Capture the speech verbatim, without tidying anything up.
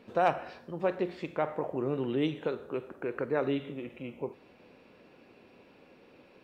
Tá? Não vai ter que ficar procurando lei, cadê a lei que... que